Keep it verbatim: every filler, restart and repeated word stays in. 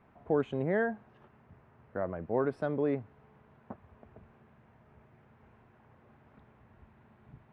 portion here, grab my board assembly,